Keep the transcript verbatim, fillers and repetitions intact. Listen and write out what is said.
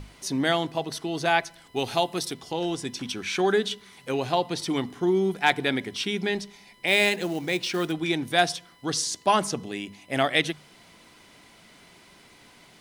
The Maryland Public Schools Act will help us to close the teacher shortage. It will help us to improve academic achievement, and it will make sure that we invest responsibly in our education.